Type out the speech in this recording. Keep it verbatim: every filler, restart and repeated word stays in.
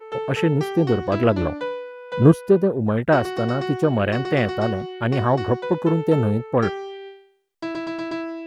अशें नुस्तें धरपाक लागलो. नुस्तें तें उमळटा आसतना तिच्या म्हऱ्यांत तें येतालें आनी हांव घप्प करून ते न्हंयेंत पडलों.